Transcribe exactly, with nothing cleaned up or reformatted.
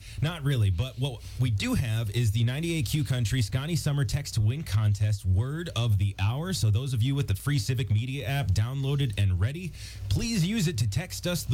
Not really, but what we do have is the ninety-eight Q Country Scotty Summer Text to Win Contest Word of the Hour. So those of you with the free Civic Media app downloaded and ready, please use it to text us the